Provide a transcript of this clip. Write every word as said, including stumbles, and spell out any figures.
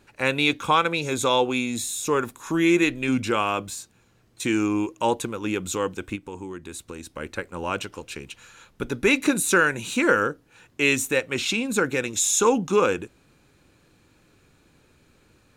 And the economy has always sort of created new jobs to ultimately absorb the people who were displaced by technological change. But the big concern here is that machines are getting so good